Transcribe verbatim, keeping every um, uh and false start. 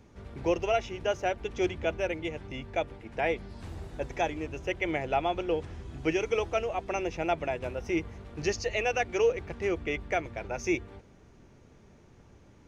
ਗੁਰਦੁਆਰਾ ਸ਼ਹੀਦਾਂ ਸਾਹਿਬ ਤੋਂ ਚੋਰੀ ਕਰਦਿਆਂ ਰੰਗੇ ਹੱਥੀਂ ਕਾਬੂ ਕੀਤਾ ਹੈ। ਅਧਿਕਾਰੀ ਨੇ ਦੱਸਿਆ ਕਿ ਮਹਿਲਾਵਾਂ ਵੱਲੋਂ ਬਜ਼ੁਰਗ ਲੋਕਾਂ ਨੂੰ ਆਪਣਾ ਨਿਸ਼ਾਨਾ ਬਣਾਇਆ ਜਾਂਦਾ ਸੀ, ਜਿਸ 'ਚ ਇਹਨਾਂ ਦਾ ਗਿਰੋਹ ਇਕੱਠੇ ਹੋ ਕੇ ਕੰਮ ਕਰਦਾ ਸੀ।